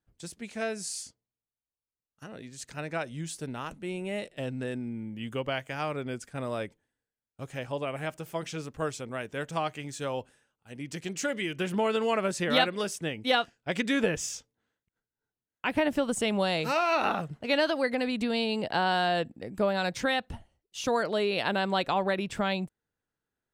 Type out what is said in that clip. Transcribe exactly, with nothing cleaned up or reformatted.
just because, I don't know, you just kind of got used to not being it, and then you go back out and it's kind of like, okay, hold on, I have to function as a person, right? They're talking, so I need to contribute. There's more than one of us here, yep. right? I'm listening. Yep. I can do this. I kind of feel the same way. Ah! Like, I know that we're going to be doing, uh, going on a trip shortly, and I'm like already trying